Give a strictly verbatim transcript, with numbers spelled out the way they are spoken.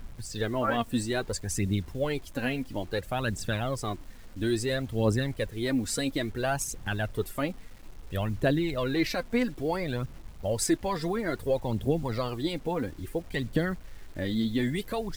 Si jamais on ouais. va en fusillade, parce que c'est des points qui traînent qui vont peut-être faire la différence entre deuxième, troisième, quatrième ou cinquième place à la toute fin. Puis on est allé, on l'a échappé le point, là. On ne sait pas jouer un trois contre trois. Moi, j'en reviens pas, là. Il faut que quelqu'un... Euh, il y a huit coachs